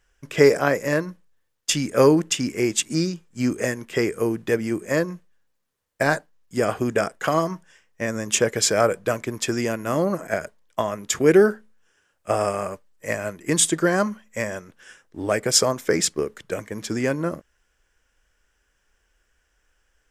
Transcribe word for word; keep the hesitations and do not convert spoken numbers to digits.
K I N T O T H E U N K O W N at yahoo dot com. And then check us out at Duncan to the Unknown at on Twitter uh, and Instagram, and like us on Facebook, Duncan to the Unknown.